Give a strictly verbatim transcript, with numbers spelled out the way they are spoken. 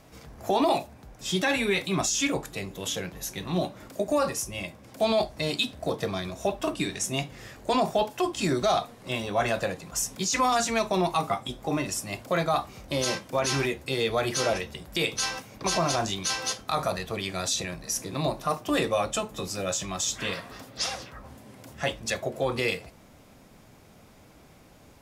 この左上、今白く点灯してるんですけども、ここはですね、このいっこ手前のホット Q ですね。このホット Q が割り当てられています。一番初めはこの赤いっこめですね。これが割り振れ、えー、割り振られていて、まあ、こんな感じに赤でトリガーしてるんですけども、例えばちょっとずらしまして、はい、じゃあここで、